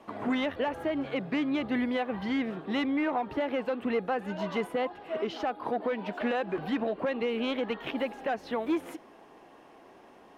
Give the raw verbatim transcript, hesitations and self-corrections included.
queer. La scène est baignée de lumière vive, les murs en pierre résonnent sous les basses des D J sets et chaque recoin du club vibre au coin des rires et des cris d'excitation. Ici